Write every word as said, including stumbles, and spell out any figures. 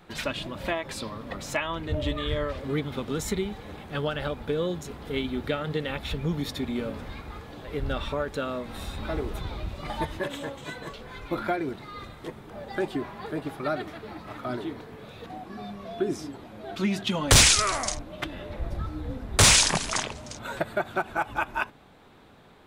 special effects or, or sound engineer or even publicity, and want to help build a Ugandan action movie studio in the heart of Hollywood. Hollywood. Thank you. Thank you for having me. Hollywood. Please. Please join.